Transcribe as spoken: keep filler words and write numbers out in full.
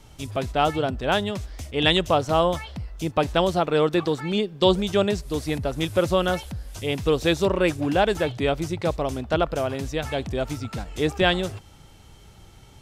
impactadas durante el año. El año pasado impactamos alrededor de dos millones doscientas mil personas en procesos regulares de actividad física para aumentar la prevalencia de actividad física. Este año